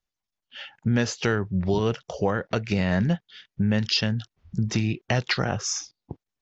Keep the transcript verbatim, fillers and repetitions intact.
Mister Woodcourt again mentioned the address.